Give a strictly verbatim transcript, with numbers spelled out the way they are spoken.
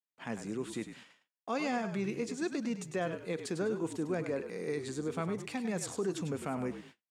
پذیرفتید. آقای عبیری اجازه بدید در ابتدای گفتگو اگر اجازه بفرمایید کمی از خودتون بفرمایید.